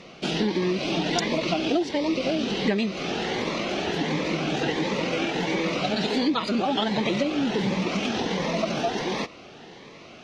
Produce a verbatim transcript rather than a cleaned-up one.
Mm-mm. Long sakay lang dito eh. Gamin. Baka sa mga, baka lang bantay dyan.